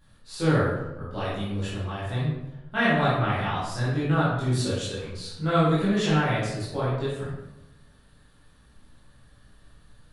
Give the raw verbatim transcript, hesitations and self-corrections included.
"Sir," replied the Englishman, laughing, "I am like my house, and do not do such things. No, the commission I ask is quite different."